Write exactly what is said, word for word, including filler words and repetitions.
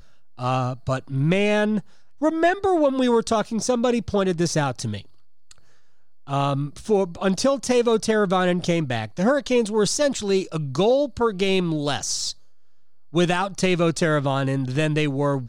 Uh, but man, remember when we were talking, somebody pointed this out to me. Um, for until Teuvo Teravainen came back, the Hurricanes were essentially a goal per game less without Teuvo Teravainen than they were